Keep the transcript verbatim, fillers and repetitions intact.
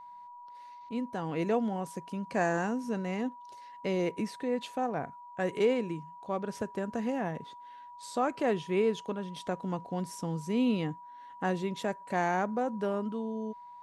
Então, ele almoça aqui em casa, né? É isso que eu ia te falar. A- Ele cobra setenta reais. Só que às vezes, quando a gente está com uma condiçãozinha, a gente acaba dando.